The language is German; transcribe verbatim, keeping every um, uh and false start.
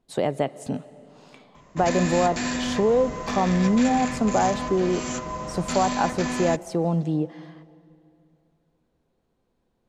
zu ersetzen. Bei dem Wort Schuld kommen mir zum Beispiel sofort Assoziationen wie